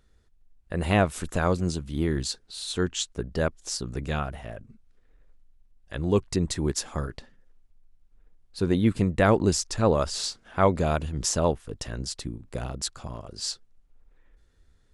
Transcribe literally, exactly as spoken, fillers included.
and have for thousands of years searched the depths of the Godhead and looked into its heart, so that you can doubtless tell us how God himself attends to God's cause.